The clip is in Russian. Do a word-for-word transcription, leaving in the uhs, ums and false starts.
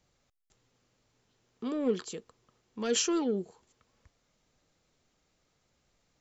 мультик большой ух